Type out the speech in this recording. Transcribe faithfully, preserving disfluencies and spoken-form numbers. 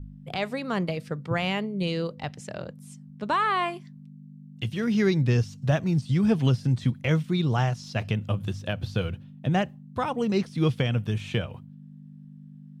every Monday for brand new episodes. Bye-bye. If you're hearing this, that means you have listened to every last second of this episode, and that probably makes you a fan of this show.